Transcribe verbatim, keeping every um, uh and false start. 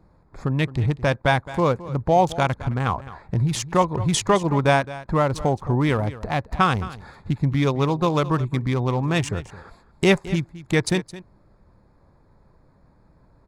for Nick to hit that back foot, the ball's got to come out. And he struggled he struggled with that throughout his whole career at, at times. He can be a little deliberate, he can be a little measured. If he gets in